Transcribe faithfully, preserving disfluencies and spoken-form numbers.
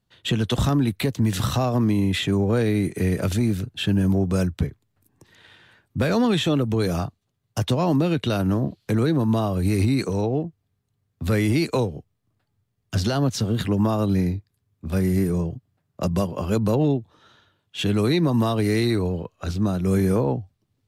שלתוכם ליקט מבחר משיעורי אביו שנאמרו בעל פה. ביום הראשון לבריאה, התורה אומרת לנו, אלוהים אמר, יהי אור, ויהי אור. אז למה צריך לומר לי, ויהי אור? הרי ברור שאלוהים אמר, יהי אור, אז מה, לא יהיה אור?